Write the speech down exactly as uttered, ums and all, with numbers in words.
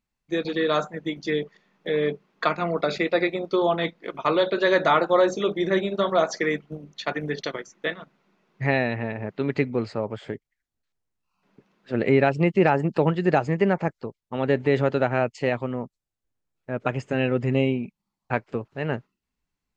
যে রাজনৈতিক যে এ, কাঠামোটা সেটাকে কিন্তু অনেক ভালো একটা জায়গায় দাঁড় করাইছিল বিধায় কিন্তু আমরা আজকের এই স্বাধীন দেশটা পাইছি, তাই না? হ্যাঁ হ্যাঁ হ্যাঁ, তুমি ঠিক বলছো অবশ্যই। আসলে এই রাজনীতি রাজনীতি তখন যদি রাজনীতি না থাকতো, আমাদের দেশ হয়তো দেখা যাচ্ছে এখনো আহ, পাকিস্তানের অধীনেই থাকতো, তাই না?